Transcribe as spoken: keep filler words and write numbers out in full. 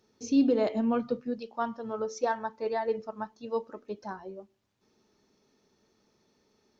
È molto più di quanto non lo sia il materiale informativo proprietario.